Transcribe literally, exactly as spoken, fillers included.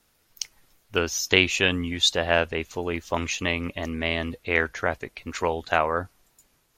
The station used to have a fully functioning and manned air traffic control tower.